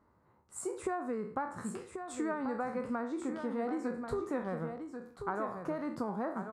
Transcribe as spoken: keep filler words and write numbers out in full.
Si tu avais, Patrick, si tu, avais, tu as Patrick, une baguette magique qui réalise tous tes rêves. Alors, quel est ton rêve ?